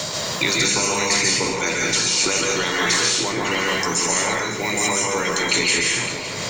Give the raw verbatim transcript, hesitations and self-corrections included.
Use the following simple method. Let the grammar test one grammar per file, one file per application.